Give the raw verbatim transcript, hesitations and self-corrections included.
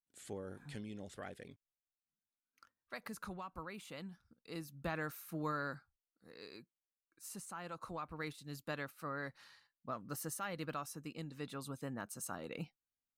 for communal thriving. Right, because cooperation is better for uh, societal cooperation is better for, well, the society, but also the individuals within that society.